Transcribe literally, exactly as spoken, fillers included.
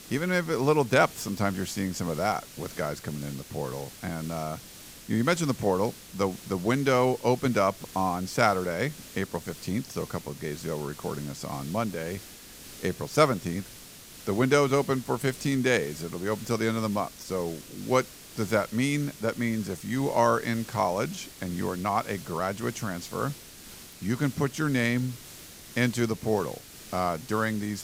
even if a little depth, sometimes you're seeing some of that with guys coming in the portal. And uh, you mentioned the portal. The the window opened up on Saturday, April fifteenth, so a couple of days ago. We're recording this on Monday, April seventeenth. The window is open for fifteen days. It'll be open until the end of the month. So what does that mean? That means if you are in college and you are not a graduate transfer, you can put your name into the portal uh, during these